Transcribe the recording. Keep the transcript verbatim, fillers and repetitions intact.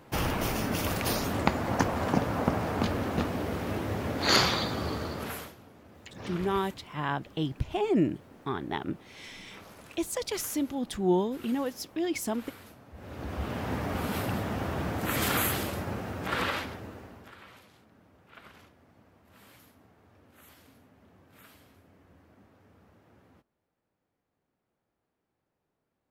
Do not have a pen on them. It's such a simple tool. You know, it's really something.